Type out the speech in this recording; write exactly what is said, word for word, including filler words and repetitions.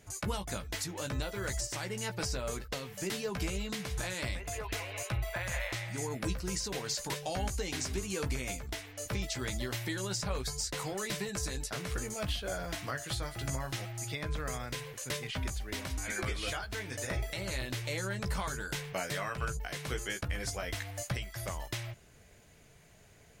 Welcome to another exciting episode of Video Game Bang. Video Game Bang. Your weekly source for all things video game. Featuring your fearless hosts, Corey Vincent. I'm pretty much uh, Microsoft and Marvel. The cans are on. It's when the issue gets real. People get shot during the day? And Aaron Carter. By the armor, I equip it, and it's like pink thong.